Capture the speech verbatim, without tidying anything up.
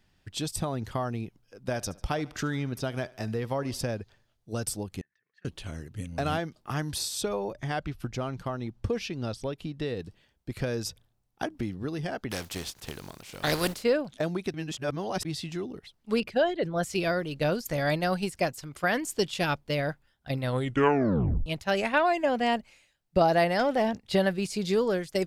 We're just telling Carney that's a pipe dream. It's not going to, and they've already said, let's look into it. I'm so tired of being. And right. I'm I'm so happy for John Carney pushing us like he did, because I'd be really happy to have Jason Tatum on the show. I would too. And we could have S B C Jewelers. We could, unless he already goes there. I know he's got some friends that shop there. I know he don't. Can't tell you how I know that, but I know that. Genovese Jewelers, they've